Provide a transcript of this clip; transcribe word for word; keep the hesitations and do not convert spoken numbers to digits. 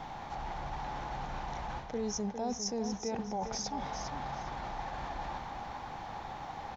презентация сбербокса.